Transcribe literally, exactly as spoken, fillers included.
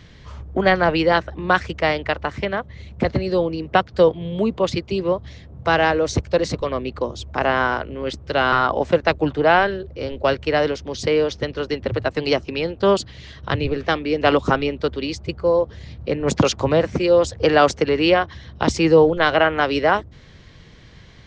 una Navidad mágica en Cartagena que ha tenido un impacto muy positivo para los sectores económicos, para nuestra oferta cultural en cualquiera de los museos, centros de interpretación y yacimientos, a nivel también de alojamiento turístico, en nuestros comercios, en la hostelería. Ha sido una gran Navidad